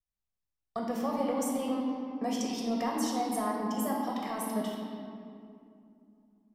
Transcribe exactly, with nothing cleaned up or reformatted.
Und bevor wir loslegen, möchte ich nur ganz schnell sagen, dieser Podcast wird